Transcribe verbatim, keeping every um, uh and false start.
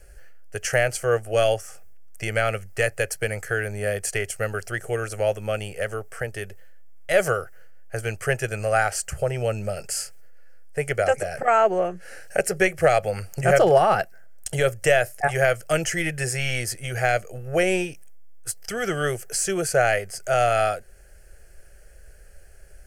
the transfer of wealth, the amount of debt that's been incurred in the United States. Remember, three quarters of all the money ever printed, ever, has been printed in the last twenty-one months. Think about that's that. That's a problem. That's a big problem. You that's have, a lot. You have death. Yeah. You have untreated disease. You have way through the roof suicides, uh,